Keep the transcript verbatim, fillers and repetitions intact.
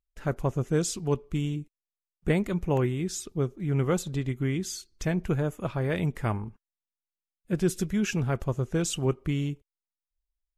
hypothesis would be bank employees with university degrees tend to have a higher income. A distribution hypothesis would be